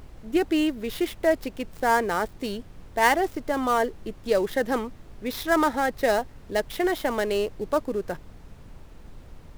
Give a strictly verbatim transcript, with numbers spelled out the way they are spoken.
यद्यपि विशिष्टचिकित्सा नास्ति, प्यारासिटमाल् इत्यौषधं विश्रमः च लक्षणशमने उपकुरुतः।